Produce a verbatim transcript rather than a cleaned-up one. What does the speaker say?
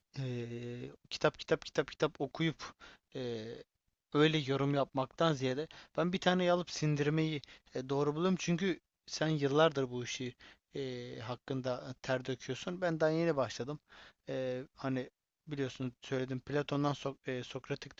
Eee, kitap kitap kitap kitap okuyup eee, öyle yorum yapmaktan ziyade ben bir tane alıp sindirmeyi e, doğru buluyorum. Çünkü sen yıllardır bu işi eee, hakkında ter döküyorsun. Ben daha yeni başladım. Eee, hani biliyorsun söyledim, Platon'dan Sok- eee, Sokratik